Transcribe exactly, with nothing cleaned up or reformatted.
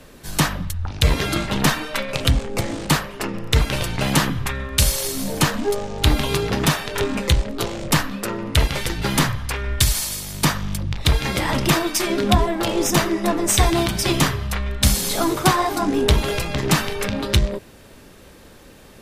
Not guilty by reason of insanity. Don't cry for me.